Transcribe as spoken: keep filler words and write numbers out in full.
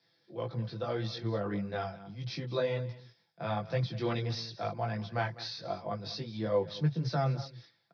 welcome to those who are in uh, YouTube land. Uh, thanks for joining us. Uh, my name's Max. Uh, I'm the C E O of Smith and Sons.